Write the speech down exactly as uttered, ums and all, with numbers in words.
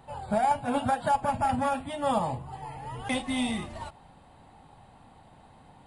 Certo? A gente vai te apertar a mão aqui não. A gente